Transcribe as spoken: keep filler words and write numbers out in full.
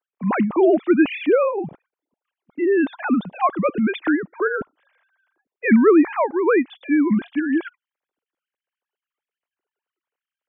My goal for this show is kind of to talk about the mystery of prayer and really how it relates to a mysterious